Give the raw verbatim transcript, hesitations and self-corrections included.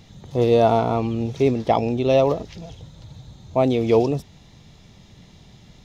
Thì à, khi mình trồng dưa leo đó, qua nhiều vụ nó